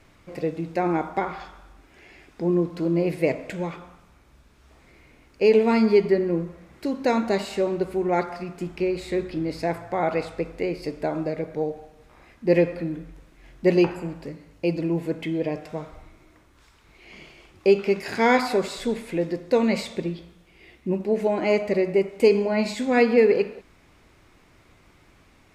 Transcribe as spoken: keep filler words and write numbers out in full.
Du temps à part pour nous tourner vers toi. Éloigne de nous toute tentation de vouloir critiquer ceux qui ne savent pas respecter ce temps de repos, de recul, de l'écoute et de l'ouverture à toi. Et que grâce au souffle de ton esprit, nous pouvons être des témoins joyeux et